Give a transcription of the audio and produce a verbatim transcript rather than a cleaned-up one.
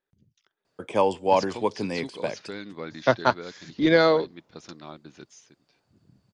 Raquel's Waters, what can they expect? Ausfällen, weil die Stellwerke nicht you know, mit Personal besetzt sind.